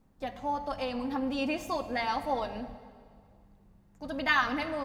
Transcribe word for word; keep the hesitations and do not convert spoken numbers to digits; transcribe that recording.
อย่าโทษตัวเองมึงทำดีที่สุดแล้วฝนกูจะไปด่ามันให้มึง